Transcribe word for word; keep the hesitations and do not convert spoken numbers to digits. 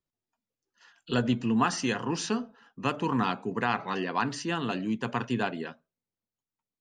La diplomàcia russa va tornar a cobrar rellevància en la lluita partidària.